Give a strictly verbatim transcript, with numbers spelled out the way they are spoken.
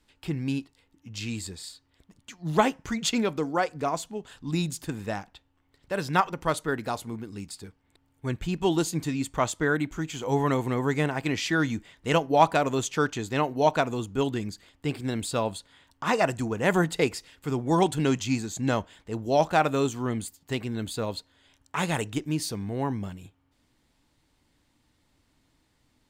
can meet Jesus. Right preaching of the right gospel leads to that. That is not what the prosperity gospel movement leads to. When people listen to these prosperity preachers over and over and over again, I can assure you, they don't walk out of those churches, they don't walk out of those buildings thinking to themselves, I got to do whatever it takes for the world to know Jesus. No, they walk out of those rooms thinking to themselves, I got to get me some more money.